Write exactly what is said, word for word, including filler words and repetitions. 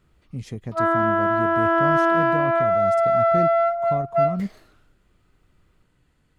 این شرکت فناوری بهداشت ادعا کرده است که اپل کارکنان